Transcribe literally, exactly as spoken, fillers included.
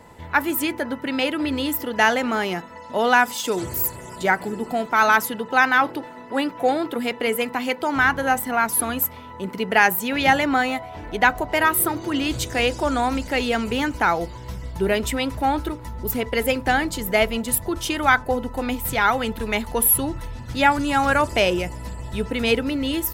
A visita do primeiro-ministro da Alemanha, Olaf Scholz. De acordo com o Palácio do Planalto, o encontro representa a retomada das relações entre Brasil e Alemanha e da cooperação política, econômica e ambiental. Durante o encontro, os representantes devem discutir o acordo comercial entre o Mercosul e a União Europeia. E o primeiro-ministro